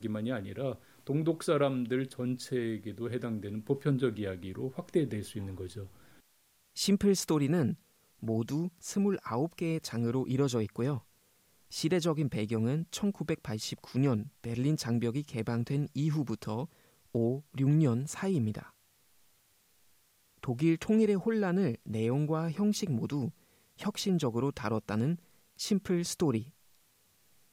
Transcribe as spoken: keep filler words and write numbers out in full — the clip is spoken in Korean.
이만이 아니라 동독 사람들 전체에게도 해당되는 보편적 이야기로 확대될 수 있는 거죠. 심플 스토리는 모두 스물아홉 개의 장르로 이뤄져 있고요. 시대적인 배경은 천구백팔십구 년 베를린 장벽이 개방된 이후부터 오, 육 년 사이입니다. 독일 통일의 혼란을 내용과 형식 모두 혁신적으로 다뤘다는 심플 스토리.